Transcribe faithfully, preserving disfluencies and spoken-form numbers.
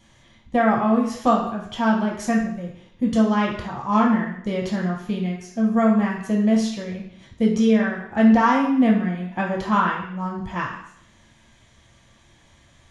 There are always folk of childlike sympathy who delight to honor the eternal phoenix of romance and mystery, the dear, undying memory of a time long past.